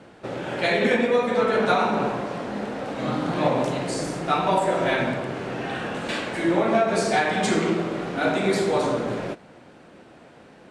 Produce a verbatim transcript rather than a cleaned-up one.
Can you do any work without your thumb? No. Yes. Thumb of your hand. If you don't have this attitude, nothing is possible.